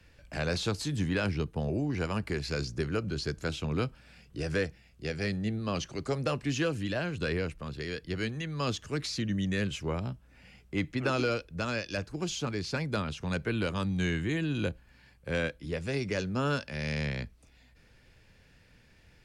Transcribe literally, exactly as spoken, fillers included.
À la sortie du village de Pont-Rouge, avant que ça se développe de cette façon-là, il y avait, il y avait une immense croix, comme dans plusieurs villages d'ailleurs, je pense. Il y avait une immense croix qui s'illuminait le soir. Et puis dans, le, dans la, la trois cent soixante-cinq, dans ce qu'on appelle le rang de Neuville, euh, il y avait également un...